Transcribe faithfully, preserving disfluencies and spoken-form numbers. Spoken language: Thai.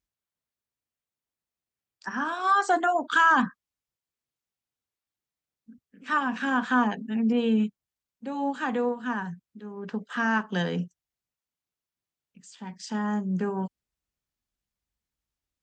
อ๋อ สนุกค่ะ ค่ะ ๆ ๆ ยังดี ดูค่ะ ๆ ดูทุกภาคเลย Extraction ดู